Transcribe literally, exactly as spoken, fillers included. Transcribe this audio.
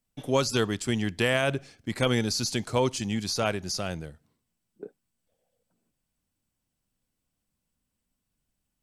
was there between your dad becoming an assistant coach and you decided to sign there?